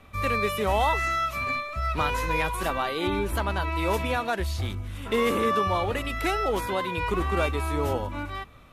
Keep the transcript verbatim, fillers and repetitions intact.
ってるんですよ。町の奴らは英雄様なんて呼び上がるし、衛兵どもは俺に剣を教わりに来るくらいですよ。